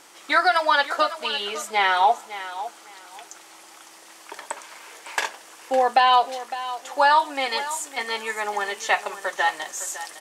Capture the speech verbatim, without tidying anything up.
You're going to want to cook these now for about twelve minutes, and then you're going to want to check them for doneness.